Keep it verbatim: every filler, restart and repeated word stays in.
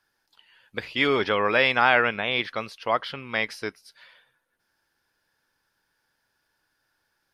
The huge overlaying Iron Age construction makes it